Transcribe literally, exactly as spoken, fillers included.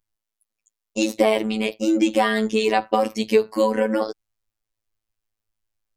Il termine indica anche i rapporti che occorrono